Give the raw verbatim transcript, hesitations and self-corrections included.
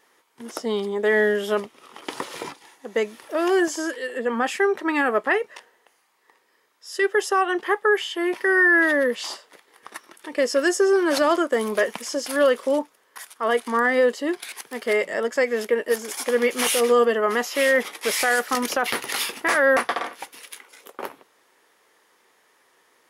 Let's see, there's a, a big, oh, this is a mushroom coming out of a pipe. Super salt and pepper shakers. Okay, so this isn't a Zelda thing, but this is really cool. I like Mario too. Okay, it looks like there's gonna is gonna be make a little bit of a mess here. The styrofoam stuff. Or